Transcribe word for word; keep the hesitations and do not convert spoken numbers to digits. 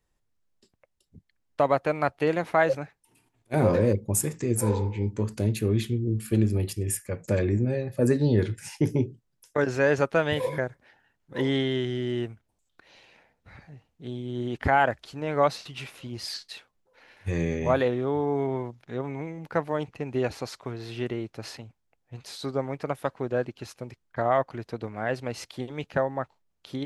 Tá batendo na telha, faz, né? Ah, é, com certeza, gente. O importante hoje, infelizmente, nesse capitalismo é fazer dinheiro. Pois é, exatamente, cara. E, e cara, que negócio difícil. É, Olha, eu, eu nunca vou entender essas coisas direito, assim. A gente estuda muito na faculdade questão de cálculo e tudo mais, mas química é uma